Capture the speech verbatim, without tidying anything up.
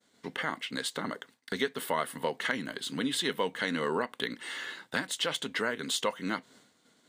pouch in their stomach. They get the fire from volcanoes, and when you see a volcano erupting, that's just a dragon stocking up.